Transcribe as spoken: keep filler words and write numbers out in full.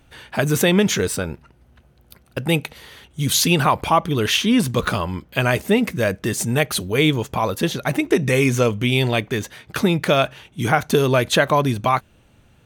has the same interests. And I think you've seen how popular she's become. And I think that this next wave of politicians, I think the days of being like this clean cut, you have to like check all these boxes